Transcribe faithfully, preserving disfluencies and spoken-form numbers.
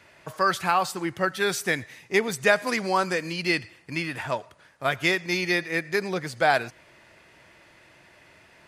our first house that we purchased, and it was definitely one that needed needed help. Like it needed, it didn't look as bad as